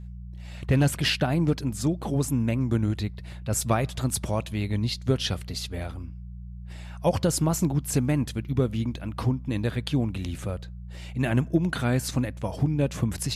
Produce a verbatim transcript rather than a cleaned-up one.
Denn das Gestein wird in so großen Mengen benötigt, dass weite Transportwege nicht wirtschaftlich wären. Auch das Massengut Zement wird überwiegend an Kunden in der Region geliefert, in einem Umkreis von etwa hundertfünfzig